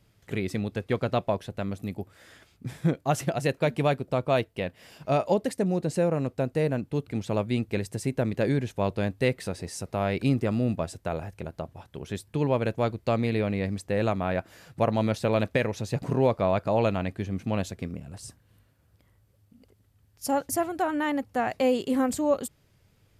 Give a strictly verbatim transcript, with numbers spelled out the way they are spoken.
kriisi, mutta että joka tapauksessa tämmöistä niinku asiat kaikki vaikuttaa kaikkeen. Oletteko te muuten seurannut tämän teidän tutkimusalan vinkkelistä sitä, mitä Yhdysvaltojen Teksasissa tai Intian Mumbaissa tällä hetkellä tapahtuu? Siis tulvavedet vaikuttaa miljoonien ihmisten elämään ja varmaan myös sellainen perusasia kuin ruoka on aika olennainen kysymys monessakin mielessä. Sanotaan näin, että ei ihan su-